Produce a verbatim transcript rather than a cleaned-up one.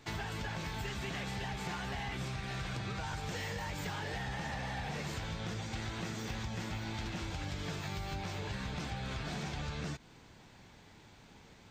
Feste sind sie nicht lächerlich, macht sie lächerlich.